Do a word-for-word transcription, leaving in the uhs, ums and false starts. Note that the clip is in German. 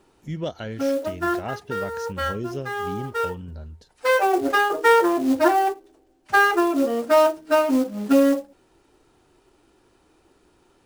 Überall stehen grasbewachsene Häuser wie im Auenland.